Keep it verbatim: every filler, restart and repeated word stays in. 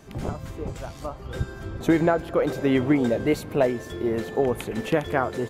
How sick that bus is. So we've now just got into the arena. This place is awesome. Check out this